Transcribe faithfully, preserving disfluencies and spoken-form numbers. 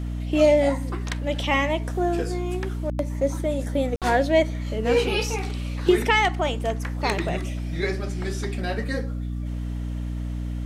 He has mechanic clothing with this thing you clean the cars with, and no shoes. He's kind of plain, so it's kind of quick. You guys went to Mystic, Connecticut?